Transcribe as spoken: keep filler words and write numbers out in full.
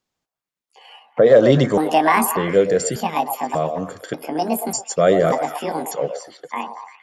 Bei Erledigung der Maßregel der Sicherheitsverwahrung tritt für mindestens zwei Jahre Führungsaufsicht ein.